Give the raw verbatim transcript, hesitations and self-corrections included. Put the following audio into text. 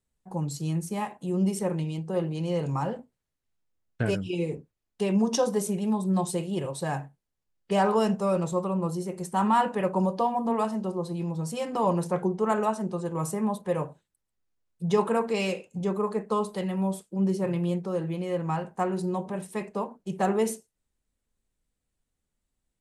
conciencia y un discernimiento del bien y del mal claro. que, que muchos decidimos no seguir, o sea, que algo dentro de nosotros nos dice que está mal, pero como todo el mundo lo hace, entonces lo seguimos haciendo, o nuestra cultura lo hace, entonces lo hacemos, pero yo creo que, yo creo que todos tenemos un discernimiento del bien y del mal, tal vez no perfecto, y tal vez